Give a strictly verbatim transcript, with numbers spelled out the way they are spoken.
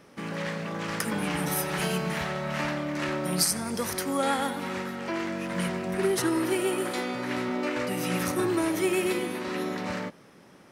Comme une orpheline dans un dortoir, je n'ai plus envie de vivre ma vie.